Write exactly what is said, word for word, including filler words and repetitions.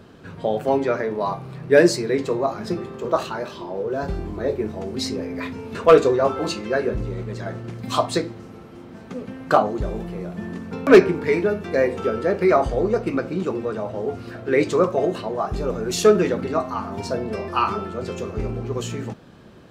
何況就係話有陣時你做個顏色做得太厚咧，唔係一件好事嚟嘅。我哋做有保持一樣嘢嘅就係合適夠就 O K 啦。因為件皮咧誒羊仔皮又好，一件物件用過就好，你做一個好厚顏色落去，相對就變咗硬身咗，硬咗就做落去又冇咗個舒服。